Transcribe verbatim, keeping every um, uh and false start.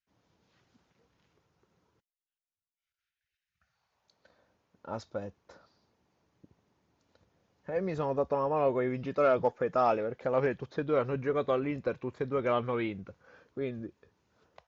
Aspetta. E mi sono dato una mano con i vincitori della Coppa Italia, perché alla fine tutti e due hanno giocato all'Inter, tutti e due che l'hanno vinta. Quindi